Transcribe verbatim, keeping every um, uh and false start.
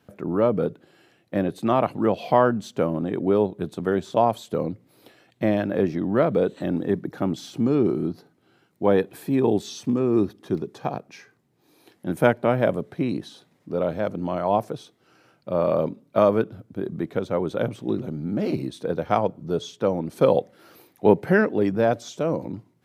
have to rub it, and it's not a real hard stone. It will, it's a very soft stone. And as you rub it and it becomes smooth, why it feels smooth to the touch. In fact, I have a piece that I have in my office uh, of it because I was absolutely amazed at how this stone felt. Well, apparently that stone